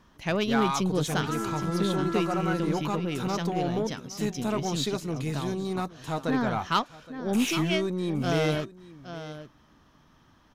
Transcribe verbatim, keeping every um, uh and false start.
台湾因为经過 SARS， 所以我们对这些东西都会有相对来讲是警觉性是比较高的。那好，我们今天呃呃。